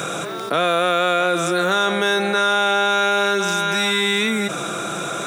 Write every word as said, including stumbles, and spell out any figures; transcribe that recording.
از همه نزدیک